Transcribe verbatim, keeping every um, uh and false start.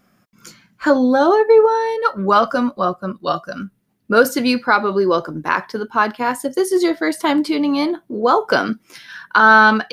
Hello, everyone. Welcome, welcome, welcome. Most of you probably welcome back to the podcast. If this is your first time tuning in, welcome. Um,